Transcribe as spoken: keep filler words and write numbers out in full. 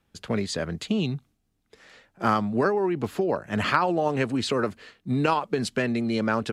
twenty seventeen. Um, where were we before? And how long have we sort of not been spending the amount